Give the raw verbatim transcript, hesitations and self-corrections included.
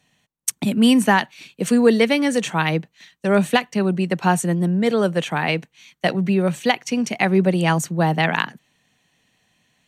It means that if we were living as a tribe, the reflector would be the person in the middle of the tribe that would be reflecting to everybody else where they're at.